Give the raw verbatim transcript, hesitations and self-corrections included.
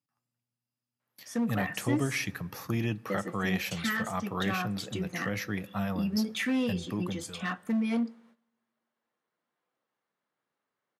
Some in October, she completed preparations for operations in the that. Treasury Islands. Even the trees, and you can just tap them in.